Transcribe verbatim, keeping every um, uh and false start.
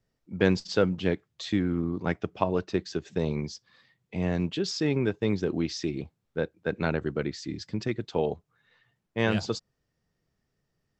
been subject to like the politics of things, and just seeing the things that we see that that not everybody sees can take a toll. And yeah. so